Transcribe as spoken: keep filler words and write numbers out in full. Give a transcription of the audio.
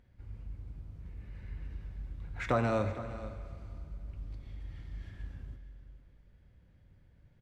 Steiner,